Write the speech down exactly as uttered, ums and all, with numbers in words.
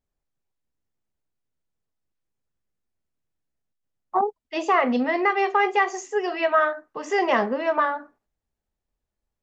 哦，等一下，你们那边放假是四个月吗？不是两个月吗？